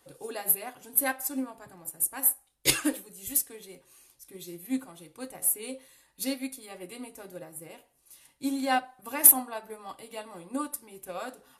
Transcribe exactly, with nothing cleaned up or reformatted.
au laser. Je ne sais absolument pas comment ça se passe. Je vous dis juste que j'ai, ce que j'ai vu quand j'ai potassé. J'ai vu qu'il y avait des méthodes au laser. Il y a vraisemblablement également une autre méthode.